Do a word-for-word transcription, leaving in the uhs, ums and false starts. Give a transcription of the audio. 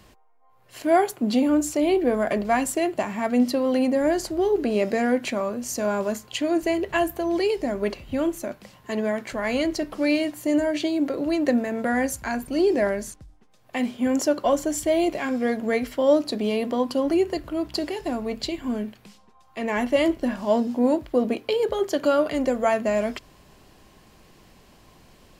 First, Jihoon said we were advised that having two leaders will be a better choice, so I was chosen as the leader with Hyunsuk, and we are trying to create synergy between the members as leaders. And Hyunsuk also said, I'm very grateful to be able to lead the group together with Jihoon. And I think the whole group will be able to go in the right direction.